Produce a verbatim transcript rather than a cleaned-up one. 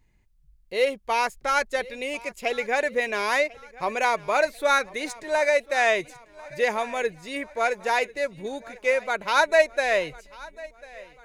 एहि पास्ता चटनीक छल्हिगर भेनाइ हमरा बड़ स्वादिष्ट लगैत अछि जे हमर जीह पर जाइते भूखकेँ बढ़ा दैत अछि।